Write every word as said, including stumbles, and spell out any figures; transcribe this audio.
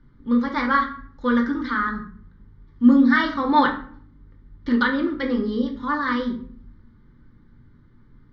มึงเข้าใจป่ะคนละครึ่งทางมึงให้เขาหมดถึงตอนนี้มึงเป็นอย่างนี้เพราะอะไร